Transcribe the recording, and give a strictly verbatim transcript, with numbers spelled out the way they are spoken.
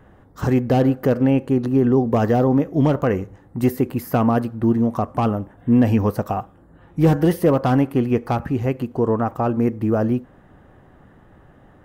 खरीदारी करने के लिए लोग बाजारों में उमड़ पड़े, जिससे कि सामाजिक दूरियों का पालन नहीं हो सका। यह दृश्य बताने के लिए काफ़ी है कि कोरोना काल में दिवाली